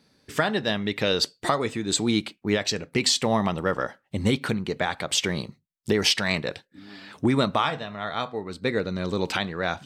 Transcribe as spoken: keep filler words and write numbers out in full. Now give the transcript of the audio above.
befriended them because partway through this week, we actually had a big storm on the river and they couldn't get back upstream. They were stranded. Mm. We went by them and our outboard was bigger than their little tiny raft.